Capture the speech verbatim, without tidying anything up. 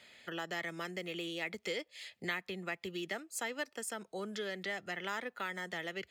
பொருளாதார மந்த நிலையை அடுத்து நாட்டின் வட்டி வீதம் சைபர் தசம் ஒன்று என்ற வரலாறு காணாத அளவிற்கு